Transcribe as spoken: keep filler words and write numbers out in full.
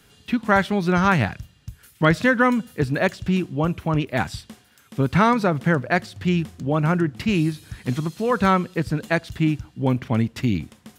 two crash cymbals, and a hi-hat. For my snare drum is an X P one twenty S. For the toms, I have a pair of X P one hundred Ts, and for the floor tom, it's an X P one twenty T.